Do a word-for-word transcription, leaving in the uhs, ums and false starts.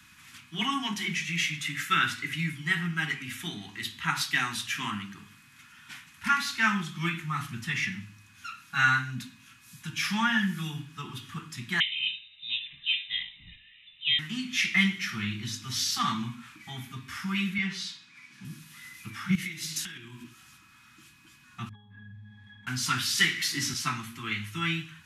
What I want to introduce you to first, if you've never met it before, is Pascal's triangle. Pascal was a Greek mathematician, and the triangle that was put together, each entry is the sum of the previous, the previous two, and so six is the sum of three and three,